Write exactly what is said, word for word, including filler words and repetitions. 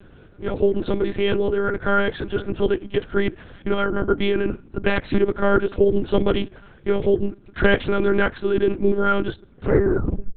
you know, holding somebody's hand while they were in a car accident just until they could get freed. You know, I remember being in the back seat of a car just holding somebody, you know, holding traction on their neck so they didn't move around, just